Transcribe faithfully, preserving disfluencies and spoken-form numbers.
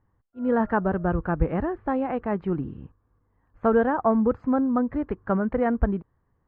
Inilah kabar baru K B R, saya Eka Juli. Saudara Ombudsman mengkritik Kementerian Pendidikan